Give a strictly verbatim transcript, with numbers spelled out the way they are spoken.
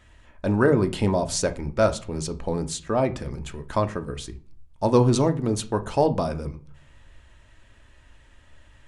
and rarely came off second best when his opponents dragged him into a controversy, although his arguments were called by them